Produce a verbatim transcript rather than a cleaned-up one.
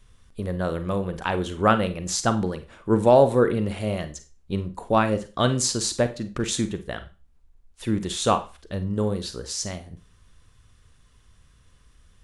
In another moment, I was running and stumbling, revolver in hand, in quiet, unsuspected pursuit of them, through the soft and noiseless sand.